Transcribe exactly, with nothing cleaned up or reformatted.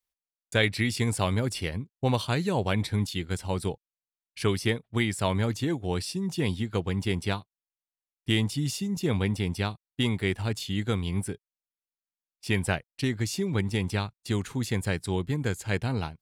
在执行扫描前，我们还要完成几个操作。首先，为扫描结果新建一个文件夹，点击新建文件夹，并给它起一个名字。现在，这个新文件夹就出现在左边的菜单栏。